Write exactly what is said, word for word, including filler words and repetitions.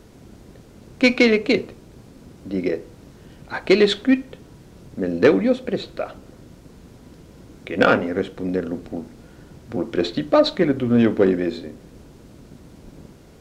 Que quere quet? Digué, aquel escut me'l deu Dios prestar. Que nani, respondé lo pul, vos presti pas que le donne jo pa i vese.